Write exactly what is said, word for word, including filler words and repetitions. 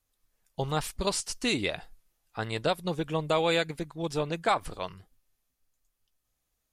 Ona wprost tyje, a niedawno wyglądała jak wygłodzony gawron.